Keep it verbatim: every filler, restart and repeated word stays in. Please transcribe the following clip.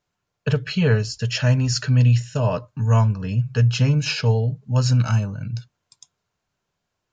It appears the Chinese committee thought, wrongly, that James Shoal was an island.